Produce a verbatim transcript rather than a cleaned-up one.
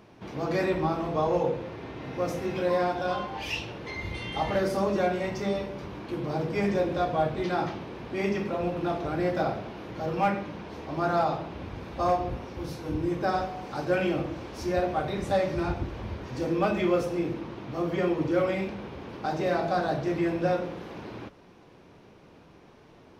વગેરે મહાનુભાવો ઉપસ્થિત રહ્યા હતા। આપણે સૌ જાણીએ છીએ કે ભારતીય જનતા પાર્ટીના પેજ પ્રમુખના પ્રણેતા કર્મઠ અમારા નેતા આદરણીય સી આર પાટીલ સાહેબના જન્મદિવસની ભવ્ય ઉજવણી આજે આખા રાજ્યની અંદર